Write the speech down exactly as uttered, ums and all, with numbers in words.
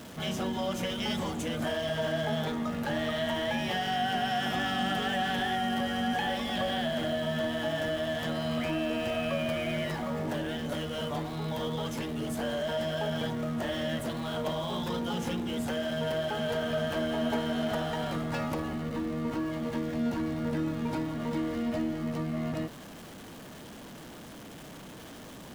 你说我却也不觉得。